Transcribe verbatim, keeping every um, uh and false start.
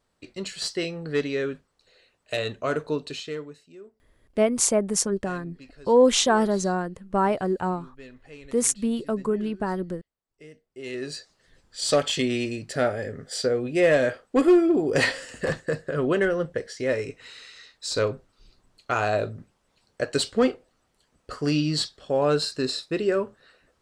interesting video and article to share with you. Then said the Sultan, O Shahrazad, by Allah, this be a goodly parable. It is Sochi time. So yeah, woohoo! Winter Olympics, yay. So uh, at this point, please pause this video